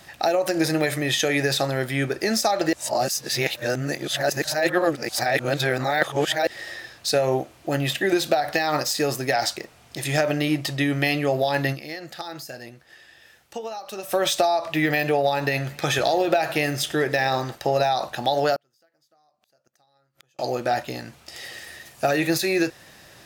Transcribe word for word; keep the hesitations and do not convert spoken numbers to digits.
I don't think there's any way for me to show you this on the review, but inside of the so when you screw this back down, it seals the gasket. If you have a need to do manual winding and time setting, pull it out to the first stop, do your manual winding, push it all the way back in, screw it down, pull it out, come all the way up to the second stop, set the time, push it all the way back in. Uh, you can see that